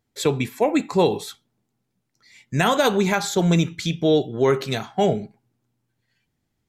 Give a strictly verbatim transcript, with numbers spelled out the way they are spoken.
So before we close, now that we have so many people working at home,